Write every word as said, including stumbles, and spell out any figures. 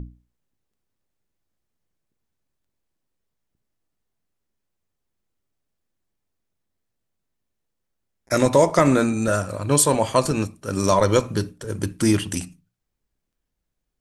انا اتوقع ان إن هنوصل لمرحله ان العربيات بت... بتطير دي.